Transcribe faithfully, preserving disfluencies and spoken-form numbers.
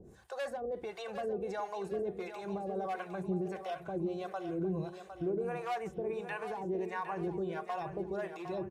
तो गाइस हमने पेटीएम पर लेके जाऊंगा, उसी में पेटीएम वाला वाटर पार्क सिंपल से टैप कर दिया, यहाँ पर लोडिंग होगा, लोडिंग करने के बाद इस तरह की इंटरफेस आ जाएगा, जहाँ पर देखो यहाँ पर आपको पूरा डिटेल